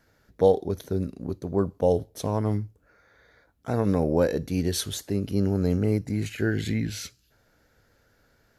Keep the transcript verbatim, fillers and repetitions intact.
bolt with the with the word bolts on them. I don't know what Adidas was thinking when they made these jerseys.